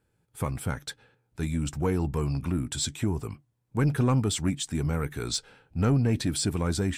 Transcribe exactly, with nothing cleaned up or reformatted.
Fun fact, they used whalebone glue to secure them. When Columbus reached the Americas, no native civilization